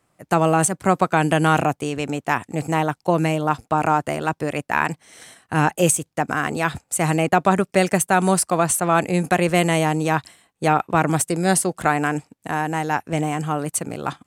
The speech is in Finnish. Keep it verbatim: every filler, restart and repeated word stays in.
tavallaan se propagandanarratiivi, mitä nyt näillä komeilla paraateilla pyritään ää, esittämään. Ja sehän ei tapahdu pelkästään Moskovassa, vaan ympäri Venäjän ja, ja varmasti myös Ukrainan ää, näillä Venäjän hallitsemilla